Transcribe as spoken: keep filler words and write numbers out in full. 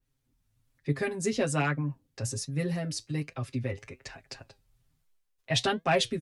Wir können sicher sagen, dass es Wilhelms Blick auf die Welt geprägt hat. Er stand beispielsweise